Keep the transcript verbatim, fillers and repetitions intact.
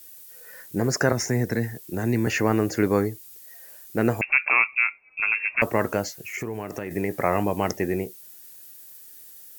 ನಮಸ್ಕಾರ ಸ್ನೇಹಿತರೆ, ನಾನು ನಿಮ್ಮ ಶಿವಾನಂದ್ ಸುಳಿಭಾವಿ. ನನ್ನ ಪಾಡ್ಕಾಸ್ಟ್ ಶುರು ಮಾಡ್ತಾ ಇದ್ದೀನಿ, ಪ್ರಾರಂಭ ಮಾಡ್ತಿದ್ದೀನಿ.